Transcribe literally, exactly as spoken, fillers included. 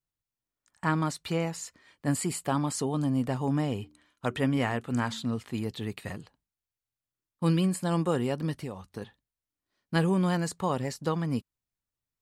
Ammas pjäs, Den sista amazonen i Dahomey, har premiär på National Theatre ikväll. Hon minns när hon började med teater. När hon och hennes parhäst Dominic